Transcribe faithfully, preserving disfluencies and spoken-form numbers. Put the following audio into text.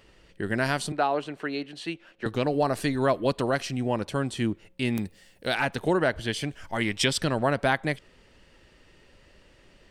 You're going to have some dollars in free agency. You're going to want to figure out what direction you want to turn to in at the quarterback position. Are you just going to run it back next